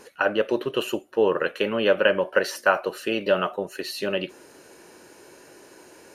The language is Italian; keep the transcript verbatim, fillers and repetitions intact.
abbia potuto supporre che noi avremmo prestato fede a una confessione di